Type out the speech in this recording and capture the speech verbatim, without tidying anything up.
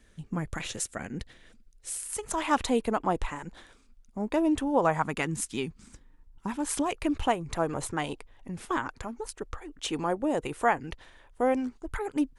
my precious friend, since I have taken up my pen, I'll go into all I have against you. I have a slight complaint I must make. In fact, I must reproach you, my worthy friend, for an apparently